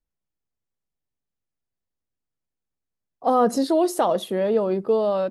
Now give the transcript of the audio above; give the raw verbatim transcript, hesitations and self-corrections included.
呃，其实我小学有一个